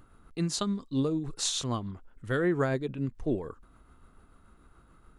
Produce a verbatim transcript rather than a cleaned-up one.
in some low slum, very ragged and poor.